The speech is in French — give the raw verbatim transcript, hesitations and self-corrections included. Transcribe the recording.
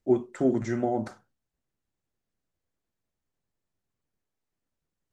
autour du monde.